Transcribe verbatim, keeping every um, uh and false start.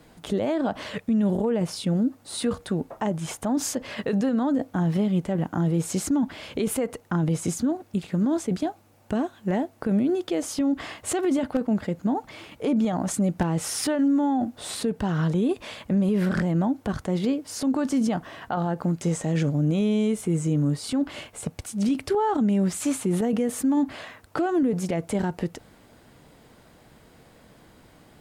clair, une relation, surtout à distance, demande un véritable investissement. Et cet investissement, il commence eh bien, par la communication. Ça veut dire quoi concrètement ? Eh bien, ce n'est pas seulement se parler, mais vraiment partager son quotidien. Raconter sa journée, ses émotions, ses petites victoires, mais aussi ses agacements. Comme le dit la thérapeute